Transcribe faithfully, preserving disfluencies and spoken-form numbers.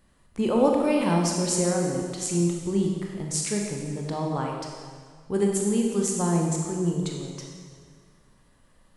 The old gray house where Sarah lived seemed bleak and stricken in the dull light, with its leafless vines clinging to it.